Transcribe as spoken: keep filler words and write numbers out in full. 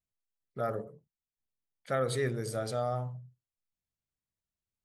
Claro, claro, sí, les da esa,